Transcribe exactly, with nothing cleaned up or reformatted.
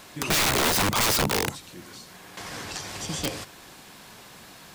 Plan is impossible. 谢谢。